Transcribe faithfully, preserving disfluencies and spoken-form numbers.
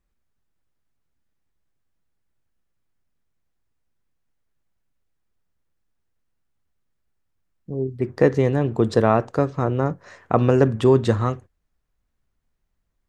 वो दिक्कत ये है ना, गुजरात का खाना, अब मतलब जो जहाँ